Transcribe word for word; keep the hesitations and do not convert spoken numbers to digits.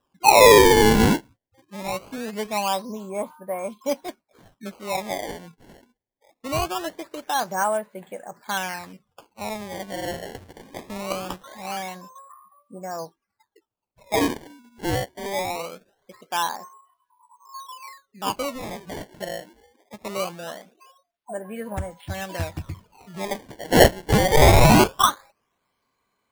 You know, she was looking like me yesterday. You see, I had, you know, it's only sixty-five dollars to get a perm and, and, and you know, sixty-five. That's a little bit. But if you just want to trim the